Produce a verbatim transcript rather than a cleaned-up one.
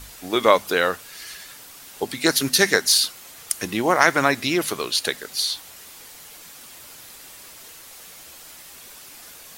live out there, hope you get some tickets. And you know what? I have an idea for those tickets.